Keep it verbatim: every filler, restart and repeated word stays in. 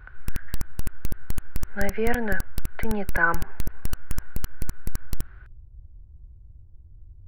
Наверное, ты не там.